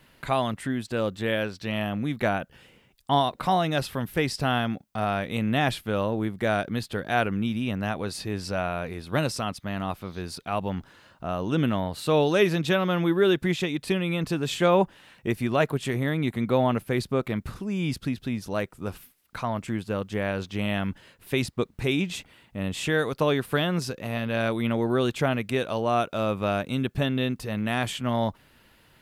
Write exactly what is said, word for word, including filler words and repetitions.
Colin Truesdale Jazz Jam. We've got, uh, calling us from FaceTime uh, in Nashville, we've got Mister Adam Needy, and that was his uh, his Renaissance Man off of his album Uh, Liminal. So, ladies and gentlemen, we really appreciate you tuning into the show. If you like what you're hearing, you can go on to Facebook and please, please, please like the Colin Truesdale Jazz Jam Facebook page and share it with all your friends. And, uh, you know, we're really trying to get a lot of uh, independent and national